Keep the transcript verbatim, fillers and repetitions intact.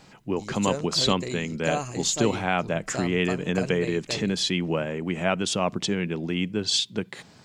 we'll come up with something that will still have that creative, innovative Tennessee way. We have this opportunity to lead this, the